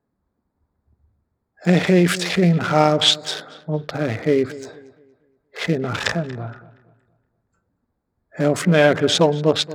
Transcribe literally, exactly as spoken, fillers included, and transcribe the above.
Hij heeft geen haast, want hij heeft geen agenda. Hij hoeft nergens anders